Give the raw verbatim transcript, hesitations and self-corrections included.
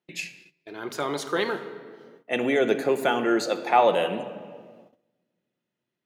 And I'm Thomas Kramer. And we are the co-founders of Paladin.